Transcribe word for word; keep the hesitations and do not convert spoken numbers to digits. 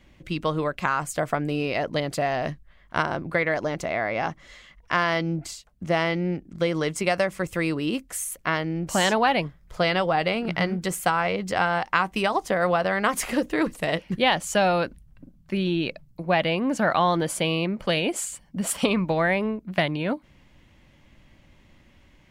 People who were cast are from the Atlanta, um, greater Atlanta area. And then they live together for three weeks and plan a wedding. Plan a wedding mm-hmm. and decide uh, at the altar whether or not to go through with it. Yeah, so the weddings are all in the same place, the same boring venue.